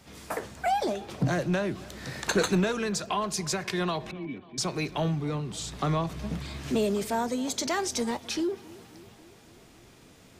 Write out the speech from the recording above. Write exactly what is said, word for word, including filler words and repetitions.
Really? Uh, no. Look, the Nolans aren't exactly on our playlist. It's not the ambience I'm after. Me and your father used to dance to that tune.